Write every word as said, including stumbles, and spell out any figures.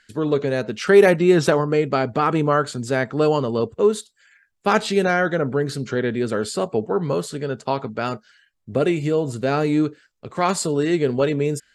We're looking at the trade ideas that were made by Bobby Marks and Zach Lowe on the Low Post. Facci and I are going to bring some trade ideas ourselves, but we're mostly going to talk about Buddy Hield's value across the league and what he means